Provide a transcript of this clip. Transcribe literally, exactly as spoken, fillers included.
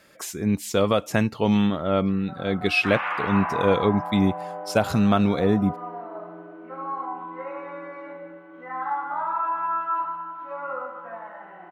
ins Serverzentrum ähm, äh, geschleppt und äh, irgendwie Sachen manuell, die